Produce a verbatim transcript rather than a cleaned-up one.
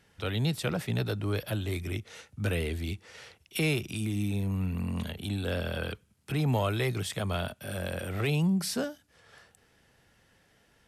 All'inizio e alla fine da due allegri brevi, e il, il primo allegro si chiama uh, Rings,